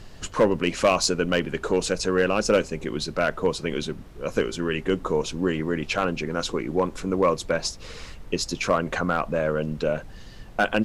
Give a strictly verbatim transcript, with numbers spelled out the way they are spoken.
was probably faster than maybe the course setter realised. I don't think it was a bad course. I think it was a I think it was a really good course, really really challenging, and that's what you want from the world's best, is to try and come out there and uh, and